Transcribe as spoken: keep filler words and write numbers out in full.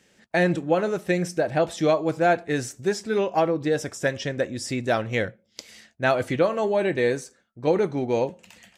And one of the things that helps you out with that is this little AutoDS extension that you see down here. Now, if you don't know what it is, go to Google